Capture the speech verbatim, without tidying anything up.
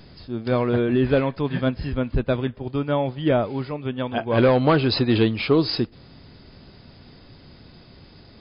vers le, les alentours du vingt-six vingt-sept avril pour donner envie à, aux gens de venir nous voir? Alors moi je sais déjà une chose, c'est